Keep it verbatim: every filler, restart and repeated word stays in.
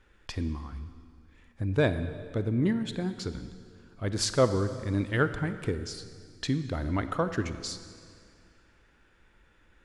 tin mine. And then, by the merest accident, I discovered in an airtight case two dynamite cartridges.